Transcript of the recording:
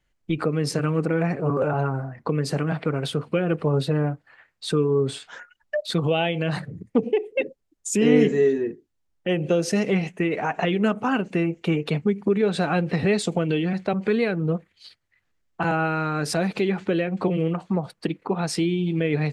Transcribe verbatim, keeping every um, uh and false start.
y comenzaron otra vez o- a, comenzaron a explorar sus cuerpos, o sea, sus, sus vainas. Sí, Sí, sí, sí. entonces este, ha- hay una parte que, que es muy curiosa. Antes de eso, cuando ellos están peleando, ah, sabes que ellos pelean con unos mostricos así medios